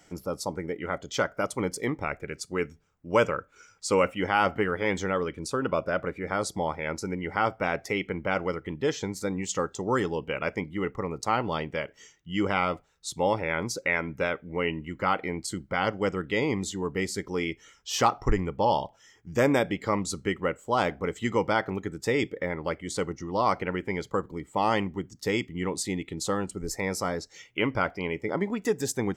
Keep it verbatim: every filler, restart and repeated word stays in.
that's something that you have to check. That's when it's impacted. It's with weather. So if you have bigger hands, you're not really concerned about that. But if you have small hands and then you have bad tape and bad weather conditions, then you start to worry a little bit. I think you would put on the timeline that you have small hands and that when you got into bad weather games, you were basically shot putting the ball. Then that becomes a big red flag. But if you go back and look at the tape and like you said with Drew Lock and everything is perfectly fine with the tape and you don't see any concerns with his hand size impacting anything. I mean, we did this thing with